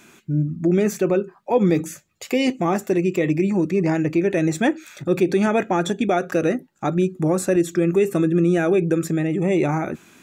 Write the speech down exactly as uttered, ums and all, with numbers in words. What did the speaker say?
Women's double और mix, ठीक है। ये पांच तरह की कैटेगरी होती है, ध्यान रखिएगा टेनिस में। ओके, तो यहाँ पर पांचों की बात कर रहे हैं। अभी बहुत सारे स्टूडेंट को ये समझ में नहीं आया होगा, एकदम से मैंने जो है यहाँ